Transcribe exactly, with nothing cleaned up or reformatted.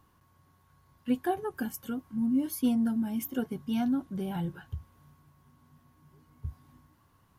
Ricardo Castro murió siendo maestro de piano de Alba.